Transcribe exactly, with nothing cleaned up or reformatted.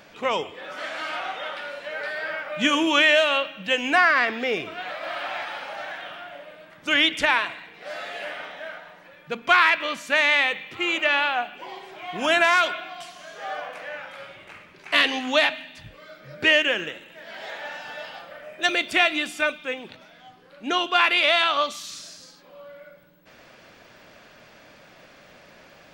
Crow. You will deny me three times. The Bible said Peter went out and wept bitterly. Let me tell you something. Nobody else